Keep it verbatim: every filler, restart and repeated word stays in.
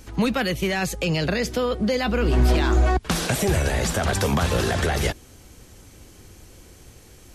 muy parecidas en el resto de la provincia. Hace nada estabas tumbado en la playa.